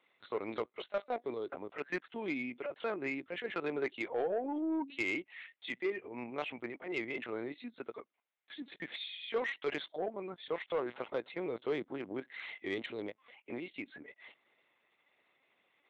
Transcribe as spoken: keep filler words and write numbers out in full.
стороны не только про стартапы, но и, там, и про крипту, и про тренды, и про еще что-то. И мы такие, окей, теперь в нашем понимании венчурная инвестиция такое, в принципе, все, что рискованно, все, что альтернативно, то и пусть будет венчурными инвестициями.